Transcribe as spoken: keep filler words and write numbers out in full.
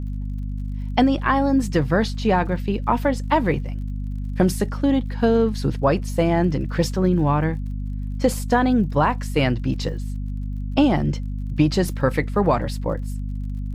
And the island's diverse geography offers everything, from secluded coves with white sand and crystalline water, to stunning black sand beaches, and beaches perfect for water sports.